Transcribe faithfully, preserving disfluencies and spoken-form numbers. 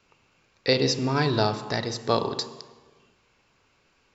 It is my love that is bold.